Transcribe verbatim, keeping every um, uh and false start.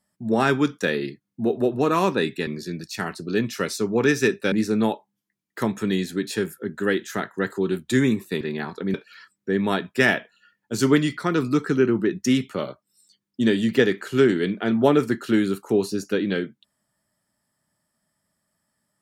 Why would they? What, what, what are they getting in the charitable interest? So what is it that these are not companies which have a great track record of doing things out? I mean, they might get. And so when you kind of look a little bit deeper, you know, you get a clue. And, and one of the clues, of course, is that, you know,